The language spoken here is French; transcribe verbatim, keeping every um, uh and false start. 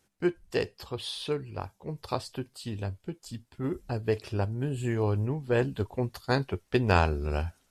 Peut-être cela contraste-t-il un petit peu avec la mesure nouvelle de contrainte pénale.